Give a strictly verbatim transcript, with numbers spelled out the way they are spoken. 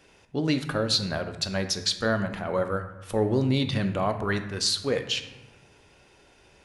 We'll leave Carson out of tonight's experiment, however, for we'll need him to operate this switch.